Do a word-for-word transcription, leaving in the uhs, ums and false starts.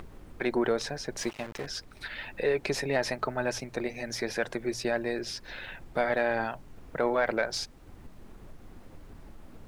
rigurosas, exigentes, eh, que se le hacen como a las inteligencias artificiales para probarlas.